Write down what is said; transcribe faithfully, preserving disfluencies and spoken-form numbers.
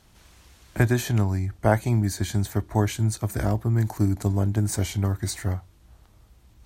Additionally, backing musicians for portions of the album include the London Session Orchestra.